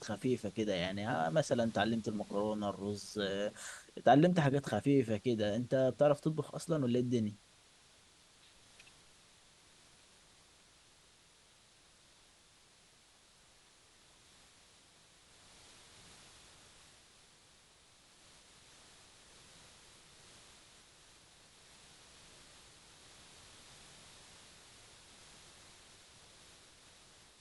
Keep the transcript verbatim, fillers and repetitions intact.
خفيفة كده يعني. ها مثلا اتعلمت المكرونة، الرز، آه، اتعلمت حاجات خفيفة كده. انت بتعرف تطبخ اصلا ولا ايه الدنيا؟